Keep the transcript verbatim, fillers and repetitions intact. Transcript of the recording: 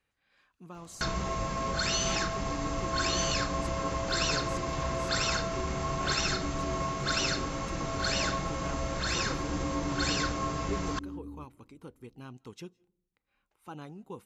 Vào sáng Liên hiệp các hội khoa học và kỹ thuật Việt Nam tổ chức. Phản ánh của